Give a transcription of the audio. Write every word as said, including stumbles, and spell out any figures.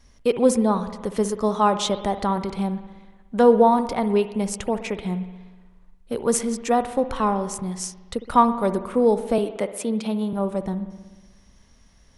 It was not the physical hardship that daunted him, though want and weakness tortured him. It was his dreadful powerlessness to conquer the cruel fate that seemed hanging over them.